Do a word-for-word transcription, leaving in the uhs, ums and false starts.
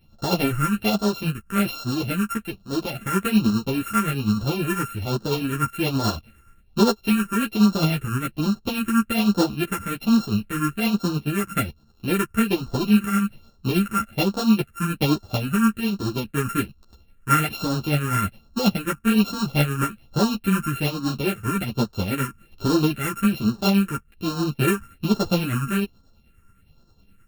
我哋喺加多次嘅時喺積極努力喺跟年度差嘅年頭會嘅時候對你都知啊嘛。我國政府正在係同日本東京當局以及係沖繩地方政府一齊努力推動普天間美國海軍陸戰隊航空基地嘅建設。壓力上漲啊，都係個標籤項目喺政治上遇到好大嘅阻力，佢理解非常當局政府以及係民間。